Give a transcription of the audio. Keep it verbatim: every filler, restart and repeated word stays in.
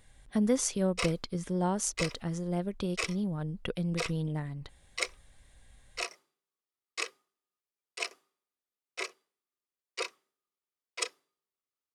And this here bit is the last bit as it'll ever take anyone to In Between Land.